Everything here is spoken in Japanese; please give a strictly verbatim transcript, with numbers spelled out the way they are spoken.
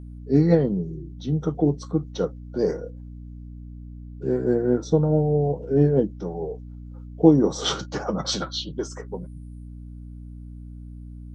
エーアイ に人格を作っちゃって、えー、その エーアイ と恋をするって話らしいんですけどね。